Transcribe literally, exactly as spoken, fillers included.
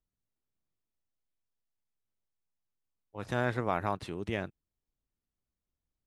我现在是晚上九点。